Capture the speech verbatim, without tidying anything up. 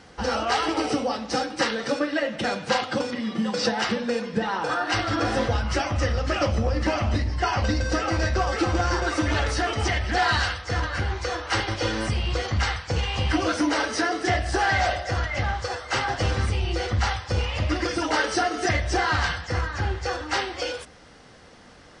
ที่มันสว่างชัดเจนแล้วเขาไม่เล่นแคมป์เพราะเขามีวีแชร์ให้เล่นได้ที่มันสว่างชัดเจนแล้วไม่ต้องหวยบอลดีได้ดีทำยังไงก็ทุกร้านที่มันสว่างชัดเจนได้ที่มันสว่างชัดเจนได้ที่มันสว่างชัดเจนได้